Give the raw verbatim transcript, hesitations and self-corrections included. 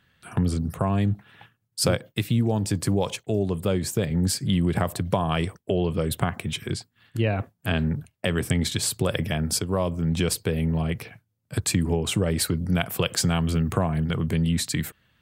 Amazon Prime. So if you wanted to watch all of those things, you would have to buy all of those packages. Yeah. And everything's just split again. So rather than just being like a two-horse race with Netflix and Amazon Prime that we've been used to,